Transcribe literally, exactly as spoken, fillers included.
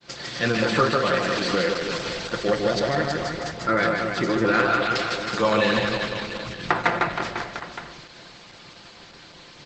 And then the first part is where the fourth best part. All right, take a look at that. Going in.